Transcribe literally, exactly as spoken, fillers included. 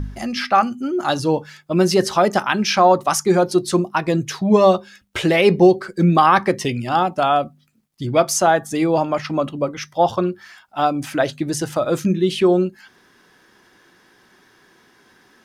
entstanden? Also wenn man sich jetzt heute anschaut, was gehört so zum Agentur-Playbook im Marketing? Ja, da die Website, S E O haben wir schon mal drüber gesprochen, ähm, vielleicht gewisse Veröffentlichungen.